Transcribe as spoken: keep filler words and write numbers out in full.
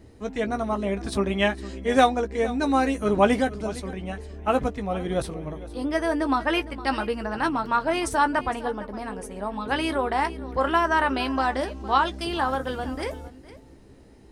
பற்றி என்னென்ன மாதிரிலாம் எடுத்து சொல்கிறீங்க, இது அவங்களுக்கு எந்த மாதிரி ஒரு வழிகாட்டுதல் சொல்கிறீங்க, அதை பற்றி முதல்ல விரிவாக சொல்லுங்க மேடம். எங்கது வந்து மகளிர் திட்டம் அப்படிங்கிறதுனா மகளிர் சார்ந்த பணிகள் மட்டுமே நாங்கள் செய்கிறோம். மகளிரோட பொருளாதார மேம்பாடு, வாழ்க்கையில் அவர்கள் வந்து